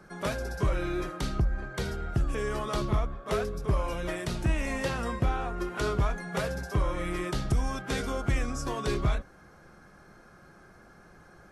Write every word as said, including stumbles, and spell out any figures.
Pas de bol, et on n'a pas pas de bol. Et t'es un bas, un bas bad boy, et toutes tes copines sont des bad